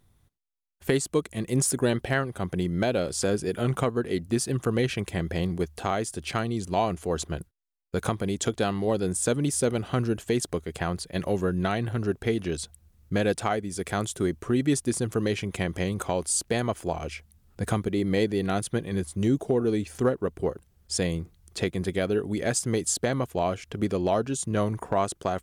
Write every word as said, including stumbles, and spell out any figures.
Facebook and Instagram parent company Meta says it uncovered a disinformation campaign with ties to Chinese law enforcement. The company took down more than seven thousand seven hundred Facebook accounts and over nine hundred pages. Meta tied these accounts to a previous disinformation campaign called Spamouflage. The company made the announcement in its new quarterly threat report, saying, "Taken together, we estimate Spamouflage to be the largest known cross-platform